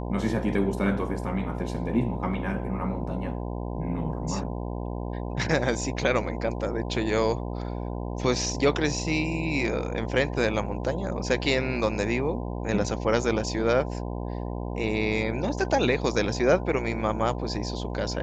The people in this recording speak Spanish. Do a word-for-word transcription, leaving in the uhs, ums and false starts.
No sé si a ti te gustará entonces también hacer senderismo, caminar en una montaña normal. Sí, claro, me encanta. De hecho, yo, pues yo crecí eh, enfrente de la montaña, o sea, aquí en donde vivo, en las afueras de la ciudad. Eh, no está tan lejos de la ciudad, pero mi mamá pues se hizo su casa